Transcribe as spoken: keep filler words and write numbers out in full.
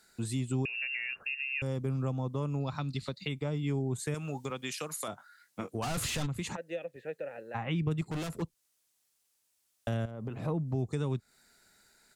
وزيزو بن رمضان وحمدي فتحي جاي وسام وجراديشار ف وقفشه، مفيش حد يعرف يسيطر على اللعيبه دي كلها في بالحب وكده.